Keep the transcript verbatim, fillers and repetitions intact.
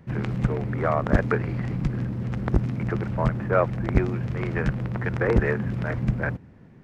to go beyond that, but he, he, he took it upon himself to use me to convey this, and that, that